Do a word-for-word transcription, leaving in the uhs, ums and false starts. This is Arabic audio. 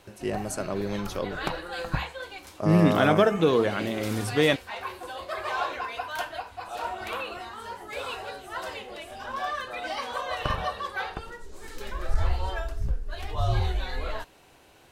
ايام مثلا او يومين ان شاء الله. امم انا برضو يعني نسبيا